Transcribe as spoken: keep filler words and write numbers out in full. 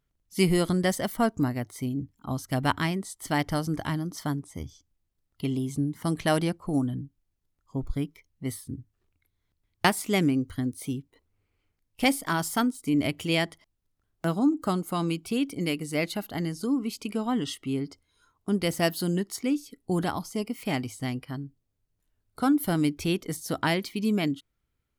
Sie hören das Erfolg-Magazin, Ausgabe eins zweitausendeinundzwanzig. Gelesen von Claudia Kohnen. Rubrik Wissen. Das Lemming-Prinzip. Kes R. Sunstein erklärt, warum Konformität in der Gesellschaft eine so wichtige Rolle spielt und deshalb so nützlich oder auch sehr gefährlich sein kann. Konformität ist so alt wie die Menschen.